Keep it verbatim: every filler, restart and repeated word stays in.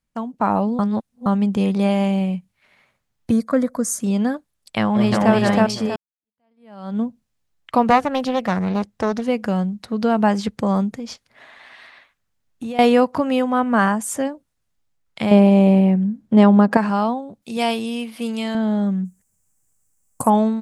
São Paulo. O nome dele é Piccoli Cucina. É um restaurante italiano, completamente vegano. Ele é todo vegano, tudo à base de plantas. E aí eu comi uma massa, é, né, um macarrão, e aí vinha com